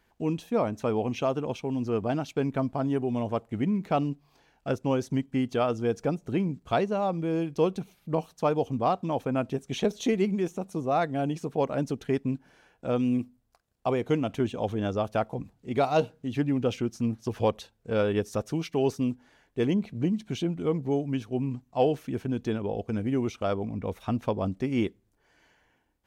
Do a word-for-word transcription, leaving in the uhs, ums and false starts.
Und ja, in zwei Wochen startet auch schon unsere Weihnachtsspendenkampagne, wo man noch was gewinnen kann als neues Mitglied. Ja, also wer jetzt ganz dringend Preise haben will, sollte noch zwei Wochen warten, auch wenn das jetzt geschäftsschädigend ist, dazu sagen, ja, nicht sofort einzutreten. Ähm, aber ihr könnt natürlich auch, wenn ihr sagt, ja komm, egal, ich will die unterstützen, sofort äh, jetzt dazu stoßen. Der Link blinkt bestimmt irgendwo um mich rum auf. Ihr findet den aber auch in der Videobeschreibung und auf handverband punkt de.